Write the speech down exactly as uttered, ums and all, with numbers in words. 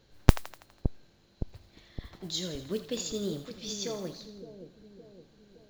джой будь посильней будь веселой